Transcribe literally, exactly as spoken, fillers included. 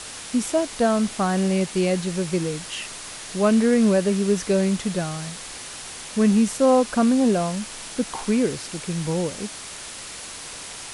He sat down finally at the edge of a village, wondering whether he was going to die, when he saw coming along the queerest looking boy.